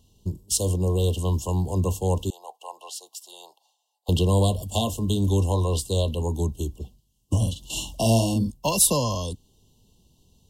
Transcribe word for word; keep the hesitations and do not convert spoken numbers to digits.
seven or eight of them from under fourteen up to under sixteen. And you know what? Apart from being good hurlers there, they were good people. Right. Um, also,